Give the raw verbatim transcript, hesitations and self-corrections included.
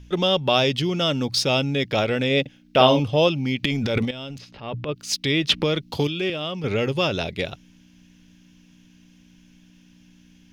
માં બાયજૂના નુકસાનને કારણે ટાઉનહોલ મીટિંગ દરમિયાન સ્થાપક સ્ટેજ પર ખુલ્લેઆમ રડવા લાગ્યા.